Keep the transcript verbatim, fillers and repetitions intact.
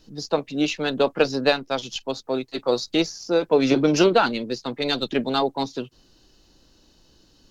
wystąpiliśmy do prezydenta Rzeczypospolitej Polskiej z, powiedziałbym, żądaniem wystąpienia do Trybunału Konstytucyjnego